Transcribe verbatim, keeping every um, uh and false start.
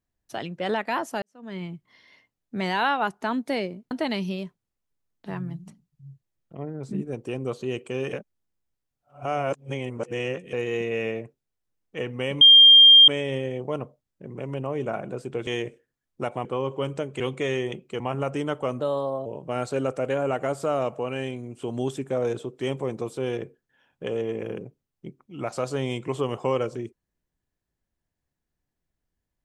O sea, limpiar la casa, eso me, me daba bastante, bastante energía, realmente. Bueno, sí, te entiendo, sí, es que ah, en el meme, eh, el meme, bueno, el meme no, y la, la situación que la cuando todos cuentan, creo que, que más latinas cuando van a hacer las tareas de la casa ponen su música de sus tiempos, entonces eh, las hacen incluso mejor así.